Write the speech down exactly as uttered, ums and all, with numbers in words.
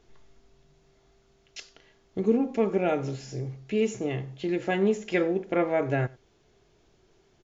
группа градусы песня телефонистки рвут провода.